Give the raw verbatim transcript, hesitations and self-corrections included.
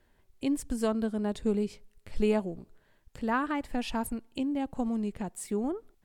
Insbesondere natürlich Klärung. Klarheit verschaffen in der Kommunikation,